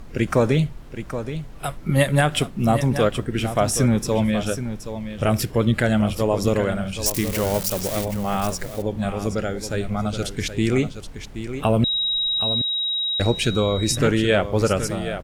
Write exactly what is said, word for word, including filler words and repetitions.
príklady. príklady. A mňa, mňa čo na tomto ako kebyže fascinuje celom je, že v rámci podnikania máš veľa vzorov, ja neviem, že Steve Jobs alebo Elon Musk a podobne, rozoberajú sa ich manažerské štýly, ale mňa, ale mňa je hlbšie do histórie a pozerať sa